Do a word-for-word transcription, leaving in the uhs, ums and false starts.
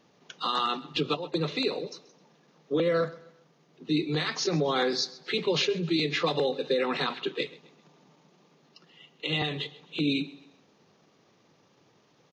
um, developing a field where the maxim was people shouldn't be in trouble if they don't have to be. And he